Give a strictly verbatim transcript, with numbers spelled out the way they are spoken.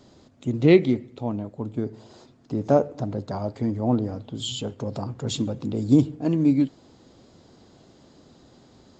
딘데기 토네 고르게 데이터 단다 자큰 용리야 두지 저도다 조심받는데 이 아니 미규